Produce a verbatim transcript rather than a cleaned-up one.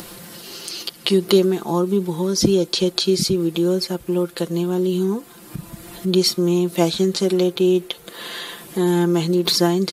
क्योंकि मैं और भी बहुत सी अच्छी अच्छी सी वीडियोस अपलोड करने वाली हूँ, जिसमें फैशन से रिलेटेड, मेहंदी डिज़ाइन